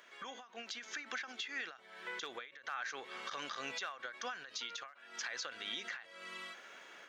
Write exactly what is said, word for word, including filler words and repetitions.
芦花公鸡飞不上去了，就围着大树哼哼叫着转了几圈才算离开。